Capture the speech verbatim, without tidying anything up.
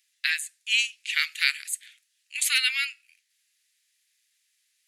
از ای کمتر هست. مسلماً